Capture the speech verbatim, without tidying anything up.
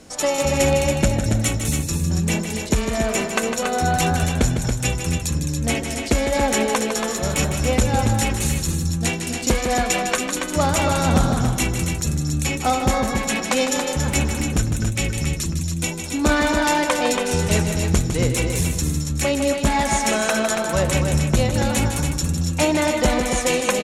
When you pass my way, yeah, and I don't say